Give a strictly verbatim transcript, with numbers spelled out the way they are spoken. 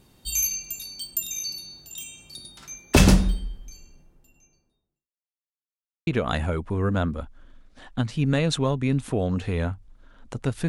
I hope will remember, and he may as well be informed here, that the